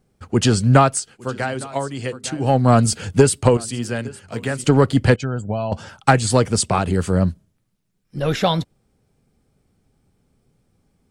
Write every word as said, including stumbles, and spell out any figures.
which is nuts which for a guy who's already hit two home runs this postseason this against a rookie pitcher as well. I just like the spot here for him. No Sean